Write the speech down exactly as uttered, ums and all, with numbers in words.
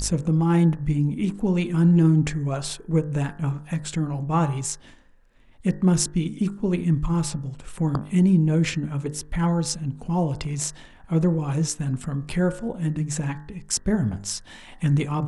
of the mind being equally unknown to us with that of external bodies, it must be equally impossible to form any notion of its powers and qualities otherwise than from careful and exact experiments and the